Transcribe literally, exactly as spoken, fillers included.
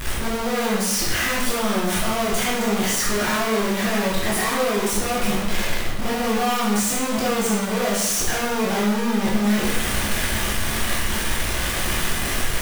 My words, half love, all tenderness, were hourly heard, as hourly spoken. Many long, sunny days in bliss, oh, by moonlit night.